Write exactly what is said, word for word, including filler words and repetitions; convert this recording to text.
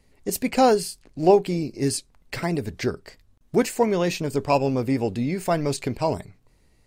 It's because Loki is kind of a jerk. Which formulation of the problem of evil do you find most compelling?